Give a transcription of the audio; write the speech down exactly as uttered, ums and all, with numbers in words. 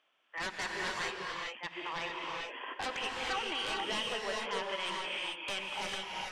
Definitely, definitely. Okay, tell me exactly what's happening in Texas.